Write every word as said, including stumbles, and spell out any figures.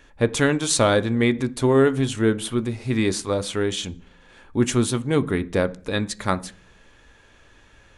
had turned aside and made the tour of his ribs with a hideous laceration, which was of no great depth and consequence.